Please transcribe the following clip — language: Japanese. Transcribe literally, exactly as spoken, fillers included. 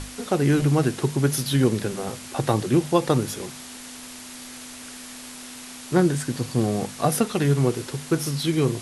だから夜まで特別授業みたいなパターンと両方あったんですよ。なんですけど、その朝から夜まで特別授業の